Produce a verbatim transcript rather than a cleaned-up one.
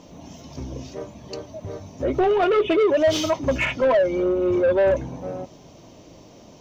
Eh kung ano, sige, wala naman ako magagawa eh. Ako,